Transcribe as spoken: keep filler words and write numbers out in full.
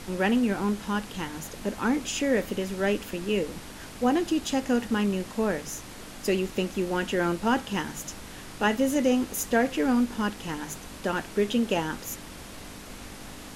running your own podcast but aren't sure if it is right for you, why don't you check out my new course, So You Think You Want Your Own Podcast, by visiting start your own podcast dot bridging gaps